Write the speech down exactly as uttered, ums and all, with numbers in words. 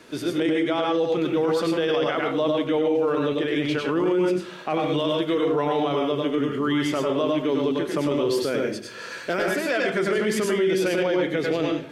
Is that maybe God will open the door someday? Like, I would love to go over and look at ancient ruins. I would love to go to Rome. I would love to go to Greece. I would love to go look at some of those things. And I say that because maybe some of you are the same way, because when